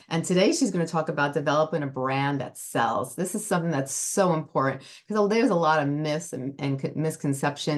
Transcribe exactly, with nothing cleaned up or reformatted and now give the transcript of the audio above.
And today she's going to talk about developing a brand that sells. This is something that's so important because there's a lot of myths and, and misconceptions